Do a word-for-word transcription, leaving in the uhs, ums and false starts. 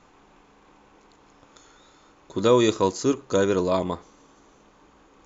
куда уехал цирк кавер лама